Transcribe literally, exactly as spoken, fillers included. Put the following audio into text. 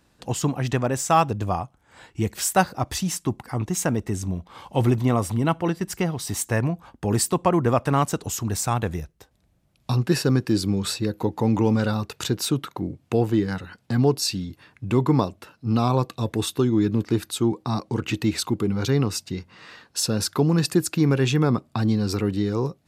osm až devadesát dva, jak vztah a přístup k antisemitismu ovlivnila změna politického systému po listopadu devatenáct set osmdesát devět. Antisemitismus jako konglomerát předsudků, pověr, emocí, dogmat, nálad a postojů jednotlivců a určitých skupin veřejnosti se s komunistickým režimem ani nezrodil,